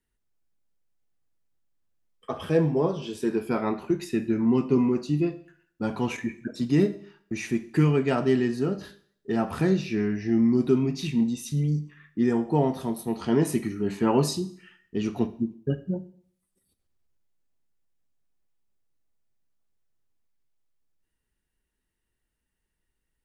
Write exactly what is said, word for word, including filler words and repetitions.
Après, moi, j'essaie de faire un truc, c'est de m'auto-motiver. Ben, quand je suis fatigué, je fais que regarder les autres et après, je, je m'auto-motive. Je me dis, si lui, il est encore en train de s'entraîner, c'est que je vais le faire aussi. Et je continue. De faire ça.